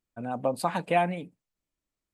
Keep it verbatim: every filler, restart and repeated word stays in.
انا بنصحك يعني